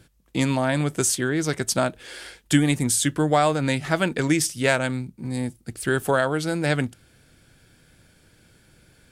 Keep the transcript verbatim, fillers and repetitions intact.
in line with the series. Like it's not doing anything super wild, and they haven't, at least yet, I'm like three or four hours in, they haven't